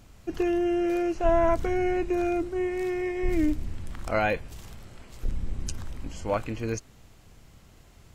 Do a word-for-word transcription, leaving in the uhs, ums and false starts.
It is happening to me. Alright. I'm just walking through this.